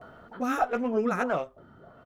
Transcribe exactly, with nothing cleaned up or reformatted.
ว้าแล้วมึงรู้ร้านเหรอ